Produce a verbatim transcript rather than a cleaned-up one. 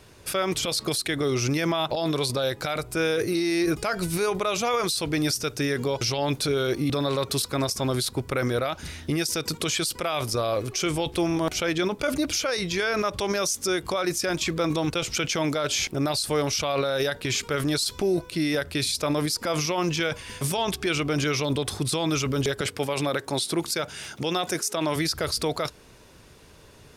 F M Trzaskowskiego już nie ma, on rozdaje karty i tak wyobrażałem sobie niestety jego rząd i Donalda Tuska na stanowisku premiera i niestety to się sprawdza. Czy wotum przejdzie? No pewnie przejdzie, natomiast koalicjanci będą też przeciągać na swoją szalę jakieś pewnie spółki, jakieś stanowiska w rządzie. Wątpię, że będzie rząd odchudzony, że będzie jakaś poważna rekonstrukcja, bo na tych stanowiskach, stołkach